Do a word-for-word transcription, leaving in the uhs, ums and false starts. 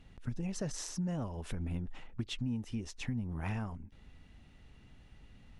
for there's a smell from him which means he is turning round.